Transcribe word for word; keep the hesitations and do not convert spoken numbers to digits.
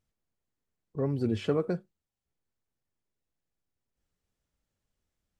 رمز للشبكة.